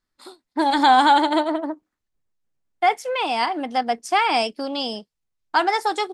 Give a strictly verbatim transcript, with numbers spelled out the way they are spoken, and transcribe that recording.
सच में यार, मतलब अच्छा है, क्यों नहीं। और मतलब सोचो